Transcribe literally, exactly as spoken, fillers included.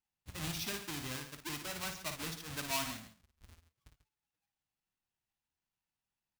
initial period, the paper was published in the morning.